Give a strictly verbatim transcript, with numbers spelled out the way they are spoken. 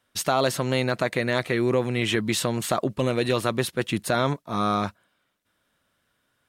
stále som nie na takej nejakej úrovni, že by som sa úplne vedel zabezpečiť sám a